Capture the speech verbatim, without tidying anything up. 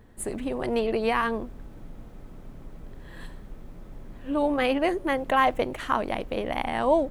ซื้อพี่วันนี้หรือยังรู้ไหมเรื่องนั้นกลายเป็นข่าวใหญ่ไปแล้ว